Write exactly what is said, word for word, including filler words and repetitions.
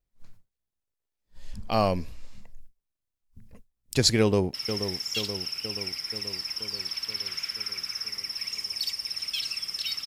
Um, just to get a little, a little, a little, a little, a little, a little, a little.